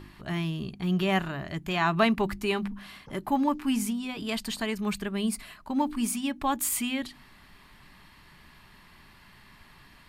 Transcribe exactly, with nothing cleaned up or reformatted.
em, em guerra até há bem pouco tempo, como a poesia, e esta história demonstra bem isso, como a poesia pode ser